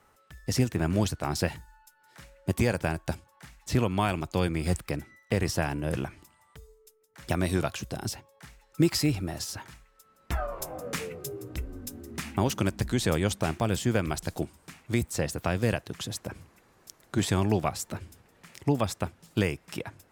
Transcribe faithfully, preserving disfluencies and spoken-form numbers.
Ja silti me muistetaan se. Me tiedetään, että silloin maailma toimii hetken eri säännöillä. Ja me hyväksytään se. Miksi ihmeessä? Mä uskon, että kyse on jostain paljon syvemmästä kuin vitseistä tai vedätyksestä. Kyse on luvasta. Luvasta leikkiä.